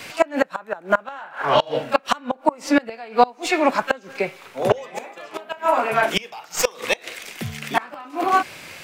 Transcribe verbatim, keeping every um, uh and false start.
했는데 밥이 왔나 봐. 어. 그러니까 밥 먹고 있으면 내가 이거 후식으로 갖다 줄게. 오, 진짜? 따라와, 내가. 이게 맛있어, 근데? 나도 안 먹어.